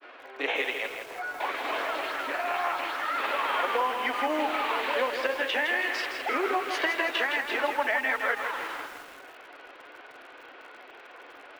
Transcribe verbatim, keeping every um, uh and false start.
They're hitting him. Come on, you fool! You don't stand a chance! You don't stand a chance! You don't want any of it!